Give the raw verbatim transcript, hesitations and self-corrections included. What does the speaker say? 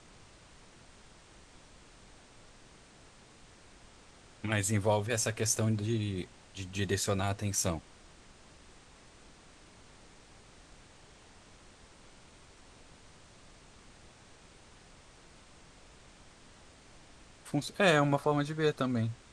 Mas envolve essa questão de, de direcionar a atenção. Fun- É uma forma de ver também.